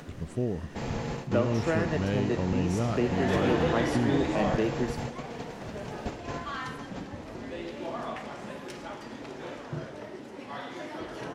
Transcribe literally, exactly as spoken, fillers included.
before. Beltran attended East Bakersfield High School and Bakersfield.